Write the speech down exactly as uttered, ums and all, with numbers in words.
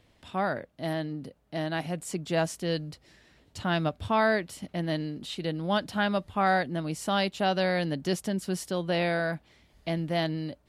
part. And and I had suggested time apart, and then she didn't want time apart, and then we saw each other, and the distance was still there. And then